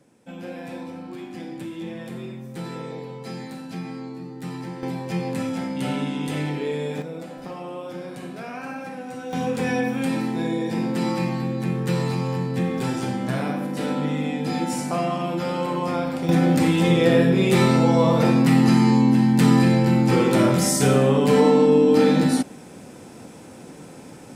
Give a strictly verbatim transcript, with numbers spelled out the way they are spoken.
And we can be anything, even a part of everything. Doesn't have to be this hollow. I can be anyone, but I'm so